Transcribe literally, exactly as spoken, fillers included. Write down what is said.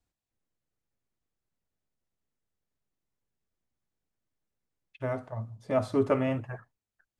Certo, sì, assolutamente.